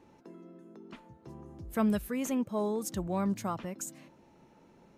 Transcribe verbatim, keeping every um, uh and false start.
From the freezing poles to warm tropics,